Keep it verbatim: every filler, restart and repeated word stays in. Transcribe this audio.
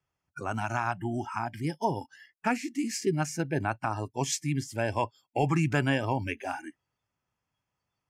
Klanarádu hádvě o, každý si na sebe natáhl kostým svého oblíbeného Megary.